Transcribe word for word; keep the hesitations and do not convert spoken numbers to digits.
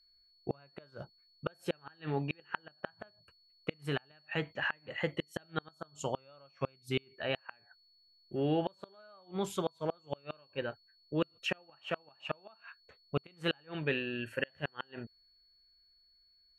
وهكذا. بس يا معلم، وتجيب الحلة بتاعتك تنزل عليها بحتة حاجة حتة سمنة مثلًا صغيرة، شوية زيت، أي حاجة، وبصلاية أو نُص بصلاية صغيرة كده، وتشوّح، شوّح، شوّح، وتنزل عليهم بالفراخ يا معلم.